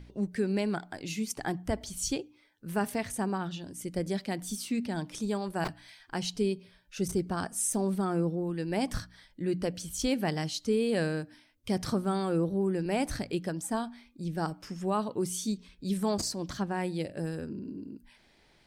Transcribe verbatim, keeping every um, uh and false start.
ou que même juste un tapissier va faire sa marge. C'est-à-dire qu'un tissu qu'un client va acheter, je sais pas, cent vingt euros le mètre, le tapissier va l'acheter euh, quatre-vingts euros le mètre, et comme ça, il va pouvoir aussi, il vend son travail euh,